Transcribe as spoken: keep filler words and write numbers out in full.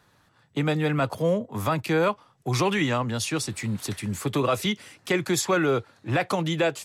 Emmanuel Macron, vainqueur. Aujourd'hui, hein, bien sûr, c'est une, c'est une photographie. Quelle que soit le, la candidate